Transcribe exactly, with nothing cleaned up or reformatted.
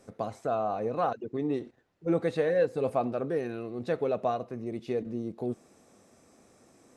passa in radio, quindi quello che c'è se lo fa andar bene, non c'è quella parte di ricer di con